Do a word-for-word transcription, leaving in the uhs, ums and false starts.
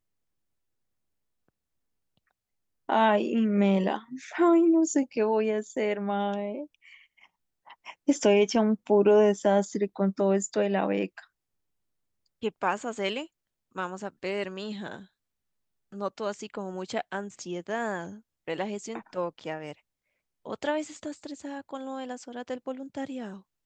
Ay, Mela, ay, no sé qué voy a hacer, mae. Estoy hecha un puro desastre con todo esto de la beca. ¿Qué pasa, Cele? Vamos a ver, mija. Noto así como mucha ansiedad. Relájese un toque, a ver. ¿Otra vez está estresada con lo de las horas del voluntariado?